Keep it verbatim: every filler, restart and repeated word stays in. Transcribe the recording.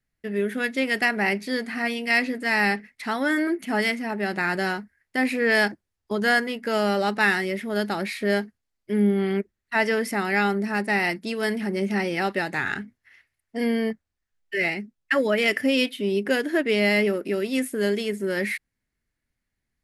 就比如说这个蛋白质，它应该是在常温条件下表达的，但是我的那个老板也是我的导师，嗯，他就想让它在低温条件下也要表达，嗯，对，那我也可以举一个特别有有意思的例子。